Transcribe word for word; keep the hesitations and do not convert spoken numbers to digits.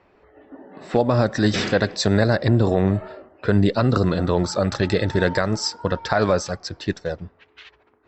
Vorbehaltlich redaktioneller Änderungen können die anderen Änderungsanträge entweder ganz oder teilweise akzeptiert werden.